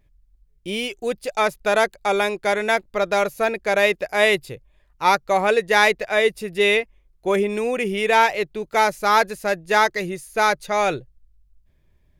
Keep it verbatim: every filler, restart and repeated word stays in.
ई उच्च स्तरक अलङ्करणक प्रदर्शन करैत अछि आ कहल जाइत अछि जे कोहिनूर हीरा एतुका साज सज्जाक हिस्सा छल।